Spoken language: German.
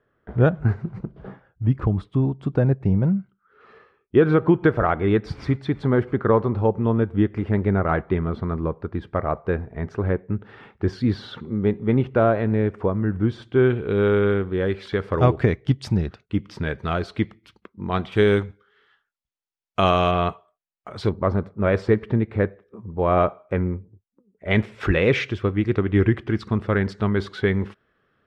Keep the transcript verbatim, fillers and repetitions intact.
Ja. Wie kommst du zu deinen Themen? Ja, das ist eine gute Frage. Jetzt sitze ich zum Beispiel gerade und habe noch nicht wirklich ein Generalthema, sondern lauter disparate Einzelheiten. Das ist, wenn, wenn ich da eine Formel wüsste, äh, wäre ich sehr froh. Okay, gibt's nicht. Gibt's nicht. Na, es gibt manche, äh, also weiß nicht, neue Selbstständigkeit war ein, ein Flash, das war wirklich, da habe ich die Rücktrittskonferenz damals gesehen,